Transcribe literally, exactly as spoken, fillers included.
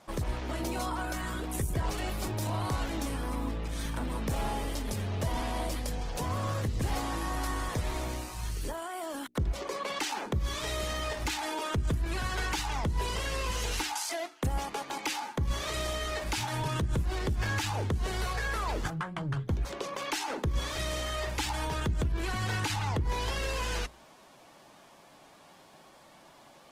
When you're around to stop it from pouring down, I'm a bad, bad, bad, bad liar. Shit bad.